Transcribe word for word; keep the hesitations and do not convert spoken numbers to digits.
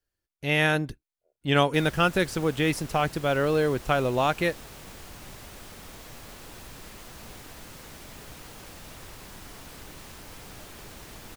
And, you know, in the context of what Jason talked about earlier with Tyler Lockett,